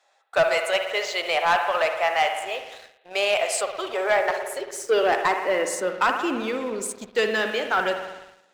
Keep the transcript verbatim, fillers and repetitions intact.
comme directrice générale pour le Canadien. Mais surtout, il y a eu un article sur, euh, sur Hockey News qui te nommait dans le